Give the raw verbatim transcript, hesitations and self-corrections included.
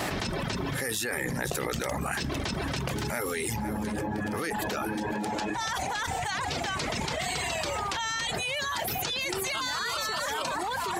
Хозяин этого дома. А вы? Вы кто? Они вас съедят!